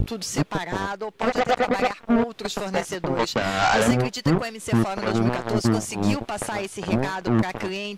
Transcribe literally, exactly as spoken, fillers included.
tudo separado ou pode até trabalhar com outros fornecedores. Você acredita que o M C Fórum dois mil e quatorze conseguiu passar esse recado para clientes